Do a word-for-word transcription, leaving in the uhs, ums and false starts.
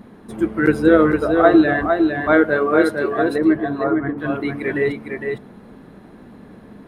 to preserve the island biodiversity and limit environmental degradation.